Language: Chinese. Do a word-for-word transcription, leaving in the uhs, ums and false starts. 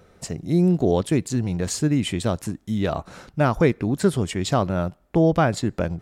英国最知名的私立学校之一啊。那会读这所学校呢，多半是本